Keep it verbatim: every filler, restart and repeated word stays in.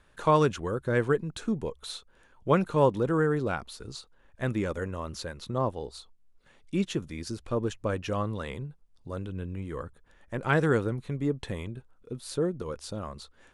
College work, I have written two books, one called Literary Lapses and the other Nonsense Novels. Each of these is published by John Lane, London and New York, and either of them can be obtained, absurd though it sounds,